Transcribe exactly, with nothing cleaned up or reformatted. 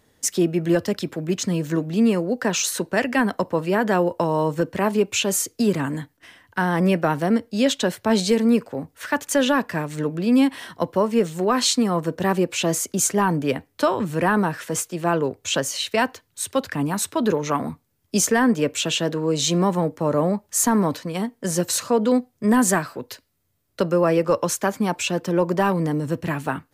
Z Biblioteki Publicznej w Lublinie Łukasz Supergan opowiadał o wyprawie przez Iran. A niebawem, jeszcze w październiku, w chatce Żaka w Lublinie opowie właśnie o wyprawie przez Islandię. To w ramach festiwalu Przez Świat spotkania z podróżą. Islandię przeszedł zimową porą, samotnie, ze wschodu na zachód. To była jego ostatnia przed lockdownem wyprawa.